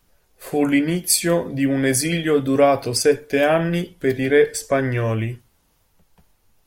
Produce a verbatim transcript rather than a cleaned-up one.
Fu l'inizio di un esilio durato sette anni per i re spagnoli.